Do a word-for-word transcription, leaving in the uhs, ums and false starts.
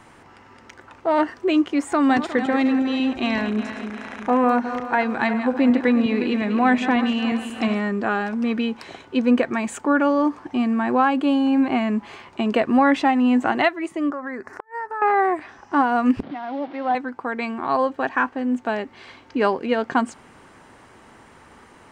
Oh, thank you so much for joining me, and oh, I'm, I'm hoping to bring you even more shinies, and uh, maybe even get my Squirtle in my Y game, and, and get more shinies on every single route forever! Um, now, I won't be live recording all of what happens, but you'll, you'll constantly